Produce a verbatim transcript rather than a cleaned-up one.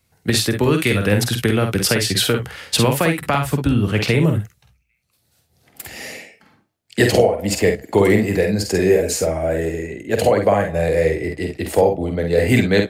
hvis det både gælder danske spillere Bet tre seks fem. Så hvorfor ikke bare forbyde reklamerne? Jeg tror, at vi skal gå ind et andet sted. Altså, øh, jeg tror ikke vejen er et, et, et forbud, men jeg er helt med